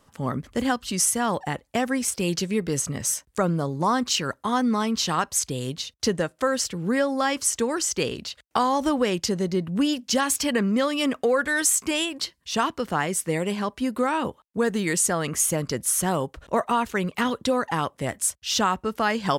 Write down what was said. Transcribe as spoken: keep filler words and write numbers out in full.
that helps you sell at every stage of your business. From the launch your online shop stage to the first real-life store stage, all the way to the did we just hit a million orders stage. Shopify's there to help you grow. Whether you're selling scented soap or offering outdoor outfits, Shopify helps